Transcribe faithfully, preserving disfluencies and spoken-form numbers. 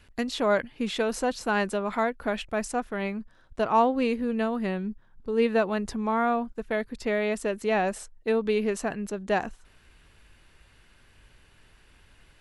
In short, he shows such signs of a heart crushed by suffering that all we who know him believe that when tomorrow the fair Quiteria says yes, it will be his sentence of death.